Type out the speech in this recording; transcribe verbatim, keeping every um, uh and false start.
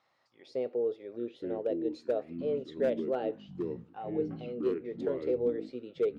your samples, your loops, and all that good stuff in Scratch Live uh, with, and get your turntable or your C D J